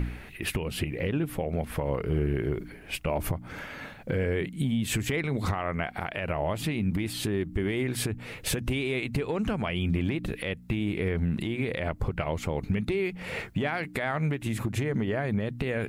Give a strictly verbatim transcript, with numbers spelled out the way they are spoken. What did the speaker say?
stort set alle former for øh, stoffer. Øh, I Socialdemokraterne er der også en vis øh, bevægelse, så det, det undrer mig egentlig lidt, at det øh, ikke er på dagsordenen. Men det, jeg gerne vil diskutere med jer i nat, det er,